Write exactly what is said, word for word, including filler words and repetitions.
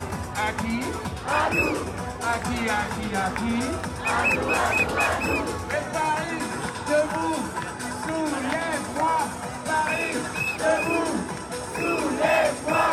Aqui, adu. Aqui, aqui, aqui, adu, adu, adu. Et Paris, debout, soulève-moi. Paris, debout, soulève-moi.